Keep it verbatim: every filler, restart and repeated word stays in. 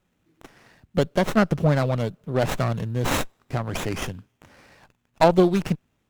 But that's not the point I want to rest on in this conversation. Although we can